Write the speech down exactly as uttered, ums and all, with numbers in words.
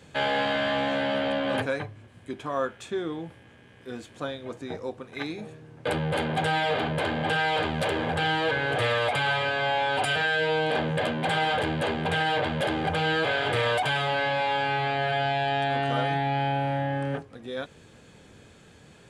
Okay, guitar two is playing with the open E. Okay, again.